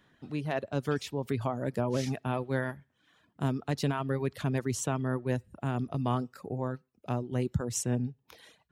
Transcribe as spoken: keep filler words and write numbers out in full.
We had a virtual vihara going uh, where um, Ajahn Amaro would come every summer with um, a monk or a lay person.